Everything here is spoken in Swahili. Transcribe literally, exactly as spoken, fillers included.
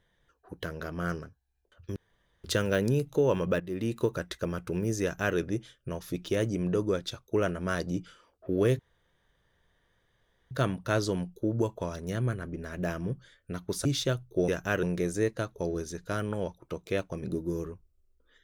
hutangamana. Mchanganyiko wa mabadiliko katika matumizi ya ardhi na ufikiaji mdogo wa chakula na maji huweka mkazo mkubwa kwa wanyama na binadamu na kusababisha kuongezeka kwa uwezekano wa kutokea kwa migogoro.